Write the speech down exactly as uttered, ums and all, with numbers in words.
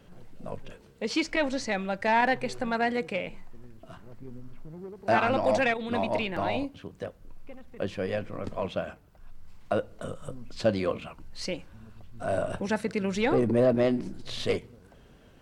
No ho sé. Així és que us sembla que ara aquesta medalla què? Ah. Ara ah, la no, posareu en una no, vitrina, no, oi? No, escolteu, això ja és una cosa uh, uh, seriosa. Sí. Uh, us ha fet il·lusió? Primerament, sí.